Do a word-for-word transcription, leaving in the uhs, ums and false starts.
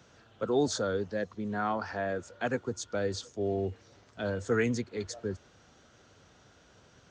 but also that we now have adequate space for uh, forensic experts